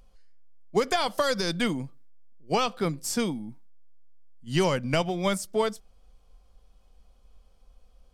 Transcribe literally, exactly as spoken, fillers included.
Without further ado, welcome to your number one sports